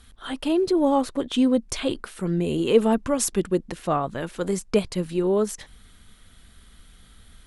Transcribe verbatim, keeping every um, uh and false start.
I came to ask what you would take from me if I prospered with the father for this debt of yours.